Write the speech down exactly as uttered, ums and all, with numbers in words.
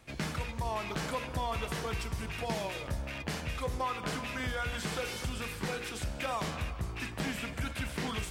Come on, come on, the French people. Come on to me and listen to the French ska. It is a beautiful